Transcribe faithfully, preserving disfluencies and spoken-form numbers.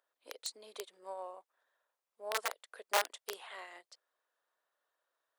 It needed more, more that could not be had.